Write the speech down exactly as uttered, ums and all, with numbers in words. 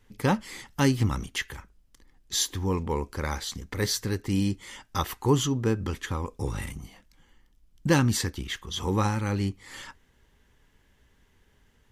a ich mamička. Stôl bol krásne prestretý a v kozube blčal oheň. Dámy sa tížko zhovárali